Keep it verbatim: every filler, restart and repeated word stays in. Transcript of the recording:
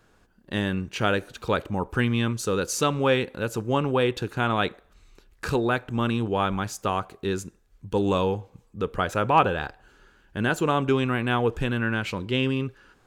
and try to collect more premium. So that's some way, that's a one way to kind of like collect money while my stock is below the price I bought it at. And that's what I'm doing right now with Penn International Gaming.